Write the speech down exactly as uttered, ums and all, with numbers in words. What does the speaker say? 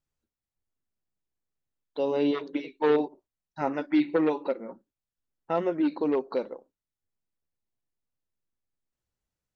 तो वही है बी को। हाँ मैं बी को लॉक कर रहा हूँ। हाँ मैं बी को लॉक कर रहा हूँ।